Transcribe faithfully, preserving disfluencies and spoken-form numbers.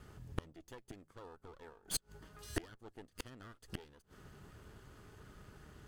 and detecting clerical errors. The applicant cannot gain a